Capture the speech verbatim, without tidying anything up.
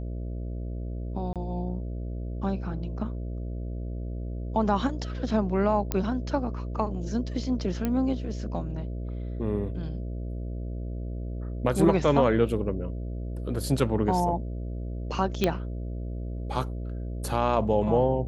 어, 아이가 아닌가? 어, 나 한자를 잘 몰라갖고 이 한자가 각각 무슨 뜻인지를 설명해 줄 수가 없네. 음, 응, 마지막 단어 모르겠어? 알려줘, 그러면. 나 진짜 모르겠어. 어, 박이야. 박, 자, 어, 뭐뭐,